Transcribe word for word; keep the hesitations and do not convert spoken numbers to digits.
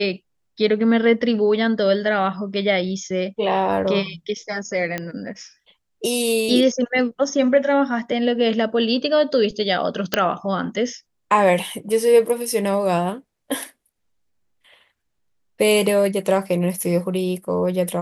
que quiero que me retribuyan todo el trabajo que ya hice, que, Claro. que sé hacer, ¿entendés? Y Y decime, ¿vos siempre trabajaste en lo que es la política o tuviste ya otros trabajos antes? a ver, yo soy de profesión abogada, pero ya trabajé en un estudio jurídico, ya trabajé